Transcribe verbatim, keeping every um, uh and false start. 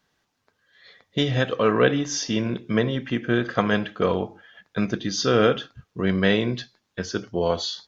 He had already seen many people come and go, and the dessert remained as it was.